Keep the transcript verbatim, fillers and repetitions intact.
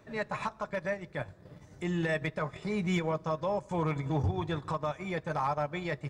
لن يتحقق ذلك إلا بتوحيد وتضافر الجهود القضائية العربية